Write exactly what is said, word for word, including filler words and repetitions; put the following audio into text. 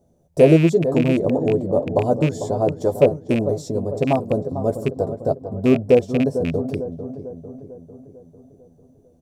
Television ꯀꯨꯝꯍꯩ ꯑꯃ ꯑꯣꯏꯔꯤꯕ ꯕꯍꯥꯗꯨꯔ ꯁꯥꯍ ꯖꯐꯔ ꯏꯪ ꯂꯤꯁꯤꯡ ꯑꯃ ꯆꯃꯥꯄꯟ ꯃꯔꯐꯨ ꯇꯔꯨꯛꯇ ꯗꯨꯔꯗꯔꯁꯟꯗ ꯁꯟꯗꯣꯛꯈꯤ꯫